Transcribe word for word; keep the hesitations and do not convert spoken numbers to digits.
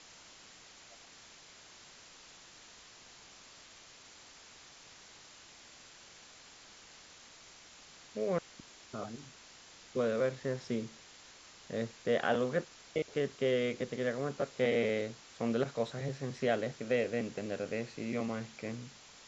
Bueno, vale, puede verse así. Este, algo que, que, que- que te quería comentar que son de las cosas esenciales de, de entender de ese idioma es que